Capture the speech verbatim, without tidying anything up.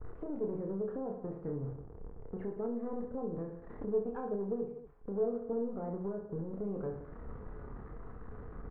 Some villages of the class system, which with one hand plunder and with the other waste the wealth won by the workmen's labour.